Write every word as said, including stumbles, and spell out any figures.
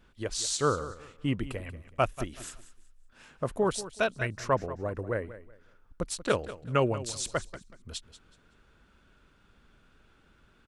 Yes, sir, he became a thief. Of course, that made trouble right away, but still no one suspected, Mister